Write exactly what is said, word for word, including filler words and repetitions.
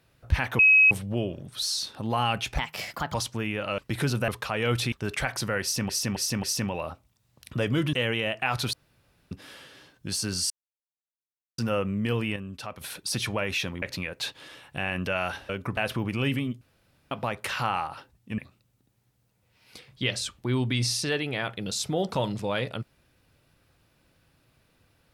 pack of of wolves, a large pack, quite possibly uh, because of that of coyote. The tracks are very similar, similar, similar, similar. They've moved an area out of. This is in a million type of situation. We're expecting it, and uh, a group that will be leaving by car. In yes, we will be setting out in a small convoy. And